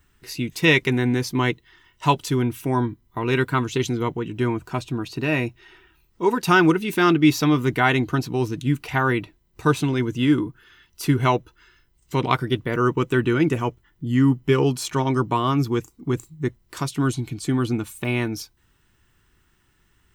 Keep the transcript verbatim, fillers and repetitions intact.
makes you tick, and then this might help to inform our later conversations about what you're doing with customers today. Over time, what have you found to be some of the guiding principles that you've carried personally with you to help Foot Locker get better at what they're doing, to help you build stronger bonds with, with the customers and consumers and the fans?